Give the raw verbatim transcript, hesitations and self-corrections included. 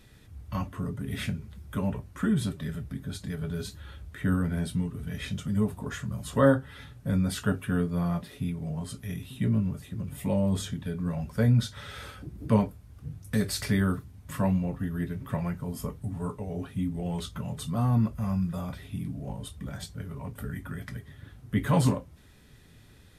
approbation. God approves of David because David is pure in his motivations. We know, of course, from elsewhere in the scripture that he was a human with human flaws who did wrong things, but it's clear from what we read in Chronicles that overall he was God's man and that he was blessed by God very greatly because of it.